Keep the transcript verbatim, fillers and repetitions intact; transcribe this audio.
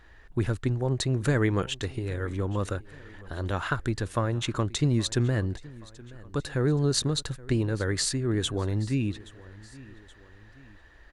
We have been wanting very much to hear of your mother, and are happy to find she continues to mend, but her illness must have been a very serious one indeed.